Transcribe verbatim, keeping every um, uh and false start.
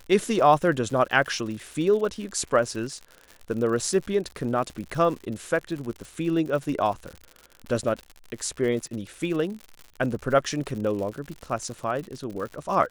If the author does not actually feel what he expresses, then the recipient cannot become infected with the feeling of the author, does not experience any feeling, and the production can no longer be classified as a work of art.